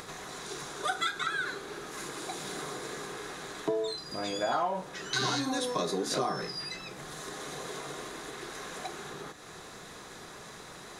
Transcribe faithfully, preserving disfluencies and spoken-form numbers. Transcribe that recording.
Money thou? Not in this puzzle, sorry.